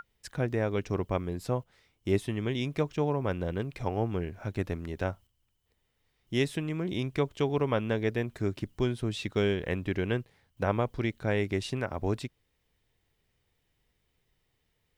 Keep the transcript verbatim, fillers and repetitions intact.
스칼 대학을 졸업하면서 예수님을 인격적으로 만나는 경험을 하게 됩니다. 예수님을 인격적으로 만나게 된 그 기쁜 소식을 앤드류는 남아프리카에 계신 아버지